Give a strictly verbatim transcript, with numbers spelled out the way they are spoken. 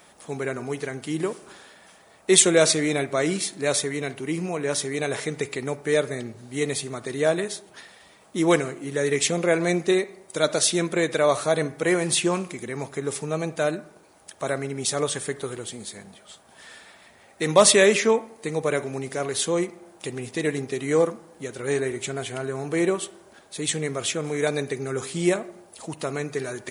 Fue un verano muy tranquilo. Eso le hace bien al país, le hace bien al turismo, le hace bien a las gentes que no pierden bienes y materiales. Y bueno, y la dirección realmente trata siempre de trabajar en prevención, que creemos que es lo fundamental, para minimizar los efectos de los incendios. En base a ello, tengo para comunicarles hoy que el Ministerio del Interior y a través de la Dirección Nacional de Bomberos se hizo una inversión muy grande en tecnología, justamente la